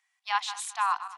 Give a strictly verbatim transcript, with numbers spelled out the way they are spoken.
Yasha, stop.